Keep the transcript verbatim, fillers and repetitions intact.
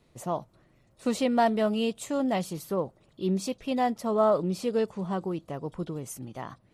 그래서 수십만 명이 추운 날씨 속 임시 피난처와 음식을 구하고 있다고 보도했습니다.